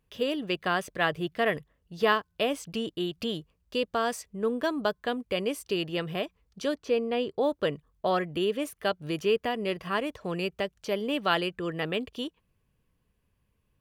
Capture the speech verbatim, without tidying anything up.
खेल विकास प्राधिकरण या एस डी ए टी के पास नुंगंबक्कम टेनिस स्टेडियम है जो चेन्नई ओपन और डेविस कप विजेता निर्धारित होने तक चलने वाले टूर्नामेंट की